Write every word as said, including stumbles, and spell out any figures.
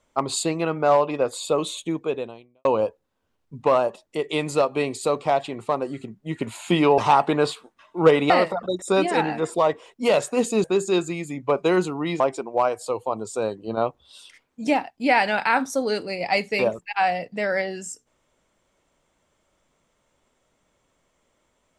I'm singing a melody that's so stupid and I know it, but it ends up being so catchy and fun that you can you can feel happiness radiate, if that makes sense. Yeah. And you're just like, yes, this is this is easy, but there's a reason likes it and why it's so fun to sing, you know? Yeah, yeah, no, absolutely. I think yeah. that there is